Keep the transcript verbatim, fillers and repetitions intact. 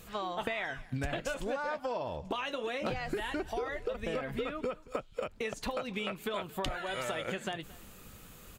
Fair. Next level. By the way, yes. that part of the interview is totally being filmed for our website, Kiss ninety.